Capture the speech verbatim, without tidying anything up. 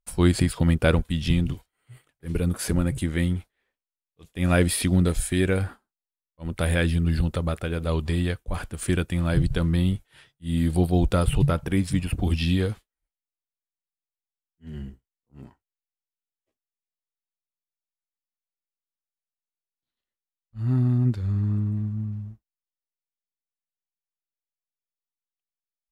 foi, vocês comentaram pedindo. Lembrando que semana que vem tem live segunda-feira. Vamos estar reagindo junto à Batalha da Aldeia. Quarta-feira tem live também. E vou voltar a soltar três vídeos por dia. Hum, vamos lá. Anda.